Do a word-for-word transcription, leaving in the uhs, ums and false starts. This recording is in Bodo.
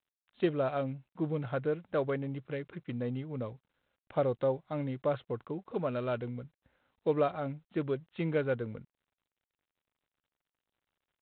जेब्ला आं गुबुन हादोर दावबायनायनिफ्राय फैफिन्नायनि उनाव भारतआव आंनि पासपर्टखौ खोमाना लादोंमोन, अब्ला आं जोबोद जिंगा जादोंमोन।